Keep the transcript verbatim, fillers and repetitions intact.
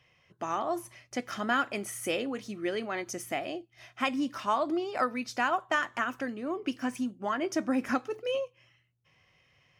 balls to come out and say what he really wanted to say? Had he called me or reached out that afternoon because he wanted to break up with me?